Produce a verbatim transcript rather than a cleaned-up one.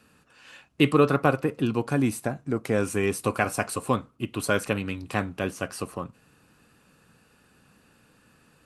Y por otra parte, el vocalista lo que hace es tocar saxofón. Y tú sabes que a mí me encanta el saxofón.